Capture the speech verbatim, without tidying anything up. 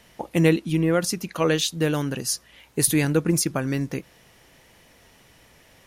en el University College de Londres, estudiando principalmente